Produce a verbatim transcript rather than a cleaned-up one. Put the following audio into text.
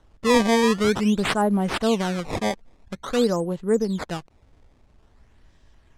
Dear Holy Virgin, beside my stove I have set a cradle with ribbons stuck.